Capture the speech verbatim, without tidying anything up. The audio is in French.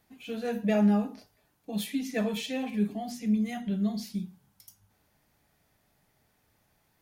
Joseph Bernaut poursuit ses recherches du Grand Séminaire de Nancy.